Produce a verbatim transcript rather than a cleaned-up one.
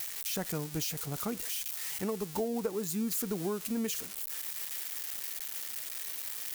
shekel b'shekel HaKodesh, and all the gold that was used for the work in the Mishkan.